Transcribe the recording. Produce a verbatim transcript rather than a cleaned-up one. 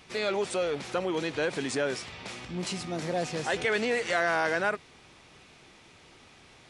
Tengo el gusto, está muy bonita, ¿eh? Felicidades. Muchísimas gracias. Hay que venir a ganar.